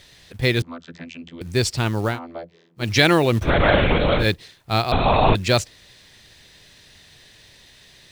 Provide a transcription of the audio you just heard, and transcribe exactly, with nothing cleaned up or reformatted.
paid as much attention to it this time around. My, my general impression was that uh, just